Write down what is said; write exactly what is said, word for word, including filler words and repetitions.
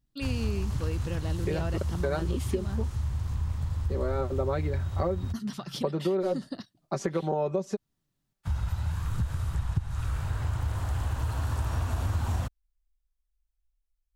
Pero la luz ahora está malísima. Y bueno, anda máquina. Ahora, anda máquina. Cuando tú hace como doce.